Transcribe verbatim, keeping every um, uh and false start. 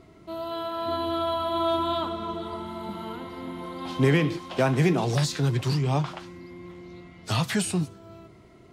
Nevin, ya Nevin Allah aşkına bir dur ya. Ne yapıyorsun?